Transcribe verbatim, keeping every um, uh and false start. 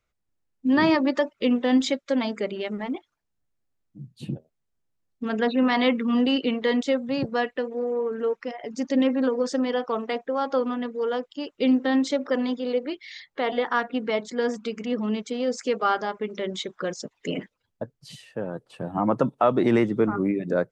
नहीं, अभी तक इंटर्नशिप तो नहीं करी है मैंने। अच्छा। मतलब कि मैंने ढूंढी इंटर्नशिप भी, बट वो लोग कह- जितने भी लोगों से मेरा कांटेक्ट हुआ तो उन्होंने बोला कि इंटर्नशिप करने के लिए भी पहले आपकी बैचलर्स डिग्री होनी चाहिए, उसके बाद आप इंटर्नशिप कर सकती हैं। अच्छा अच्छा, हाँ मतलब अब एलिजिबल हाँ। हुई है